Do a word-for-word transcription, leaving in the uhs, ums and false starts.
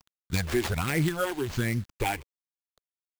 Then visit I hear everything dot com.